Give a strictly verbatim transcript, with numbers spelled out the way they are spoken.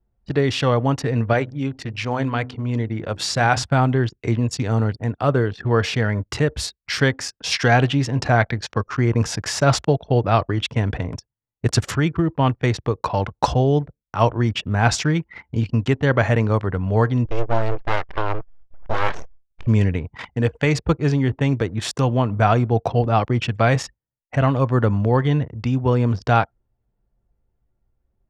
Today's show, I want to invite you to join my community of SaaS founders, agency owners, and others who are sharing tips, tricks, strategies, and tactics for creating successful cold outreach campaigns. It's a free group on Facebook called Cold Outreach Mastery, and you can get there by heading over to morgan d y dot com slash community. And if Facebook isn't your thing, but you still want valuable cold outreach advice, head on over to morgan d williams dot com